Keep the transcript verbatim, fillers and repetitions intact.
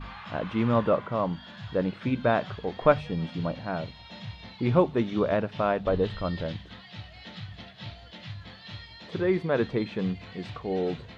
at gmail dot com with any feedback or questions you might have. We hope that you are edified by this content. Today's meditation is called